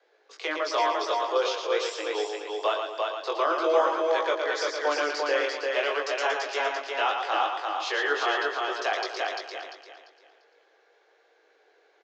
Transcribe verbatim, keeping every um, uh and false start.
With cameras on, there's a push, push, single, single button, button. To learn more, pick up your six point oh today, head over to tacticam dot com. Share your hunt with Tacticam.